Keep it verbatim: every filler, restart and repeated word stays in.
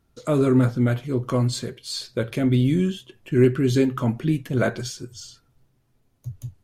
other mathematical concepts that can be used to represent complete lattices.